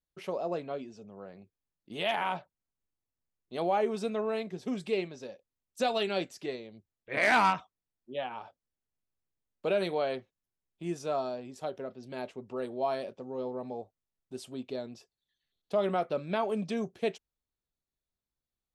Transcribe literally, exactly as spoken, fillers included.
L A Knight is in the ring. Yeah. You know why he was in the ring? Because whose game is it? It's L A Knight's game. Yeah. Yeah. But anyway, he's uh he's hyping up his match with Bray Wyatt at the Royal Rumble this weekend. Talking about the Mountain Dew pitch